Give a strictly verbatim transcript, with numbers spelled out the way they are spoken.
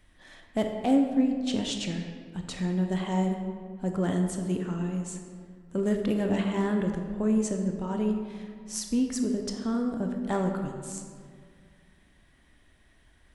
At every gesture, a turn of the head, a glance of the eyes, the lifting of a hand or the poise of the body speaks with a tongue of eloquence.